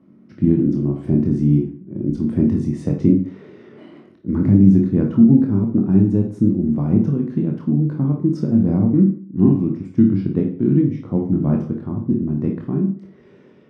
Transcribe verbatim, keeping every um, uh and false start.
spielt in so einer Fantasy, in so einem Fantasy-Setting. Man kann diese Kreaturenkarten einsetzen, um weitere Kreaturenkarten zu erwerben. Also das typische Deckbuilding, ich kaufe mir weitere Karten in mein Deck rein.